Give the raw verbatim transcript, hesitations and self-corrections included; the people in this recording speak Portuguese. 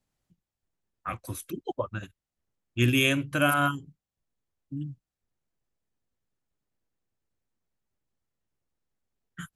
Acostumou, né? Ele entra.